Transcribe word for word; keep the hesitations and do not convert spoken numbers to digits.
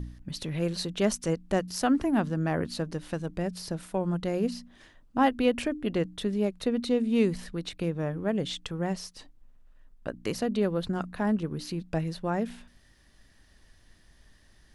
Mister Hale suggested that something of the merits of the feather-beds of former days might be attributed to the activity of youth, which gave a relish to rest. But this idea was not kindly received by his wife.